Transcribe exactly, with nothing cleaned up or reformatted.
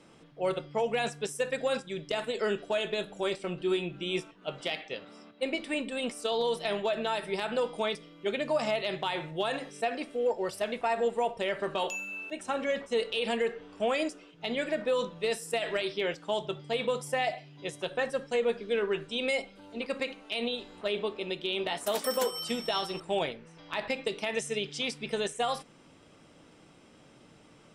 or the program-specific ones, you definitely earn quite a bit of coins from doing these objectives. In between doing solos and whatnot, if you have no coins, you're gonna go ahead and buy one seventy-four or seventy-five overall player for about six hundred to eight hundred coins, and you're gonna build this set right here. It's called the playbook set. It's defensive playbook. You're gonna redeem it, and you can pick any playbook in the game that sells for about two thousand coins. I picked the Kansas City Chiefs because it sells